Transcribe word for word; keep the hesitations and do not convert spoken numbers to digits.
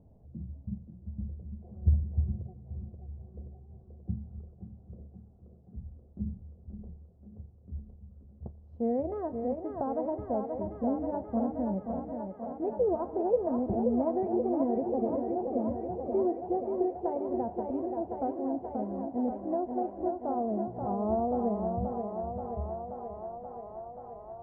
Sure enough, just as Baba had said, she soon dropped one of her missiles. Nikki walked away from it and never even noticed that it was missing. She was just too excited about the beautiful sparkling stone, and the snowflakes were falling all around.